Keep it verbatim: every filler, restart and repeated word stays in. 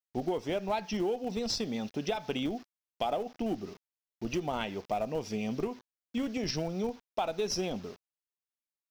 o governo adiou o vencimento de abril para outubro, o de maio para novembro e o de junho para dezembro.